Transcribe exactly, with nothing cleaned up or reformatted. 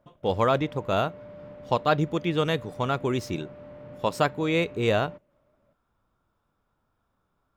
পহৰা দি থকা শতাধিপতিজনে ঘোষণা কৰিছিল, সঁচাকৈয়ে এয়া